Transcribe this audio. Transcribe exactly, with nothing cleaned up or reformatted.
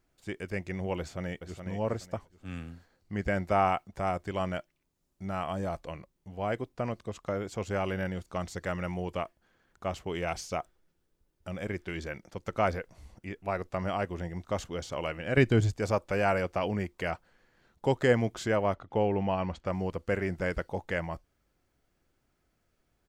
etenkin huolissani just nuorista, mm. miten tämä tää tilanne, nämä ajat on vaikuttanut, koska sosiaalinen just kanssakäyminen muuta kasvuiässä on erityisen, totta kai se vaikuttaa meidän aikuisenkin, mutta kasvuiässä oleviin erityisesti ja saattaa jäädä jotain uniikkeja kokemuksia vaikka koulumaailmasta ja muuta perinteitä kokematta.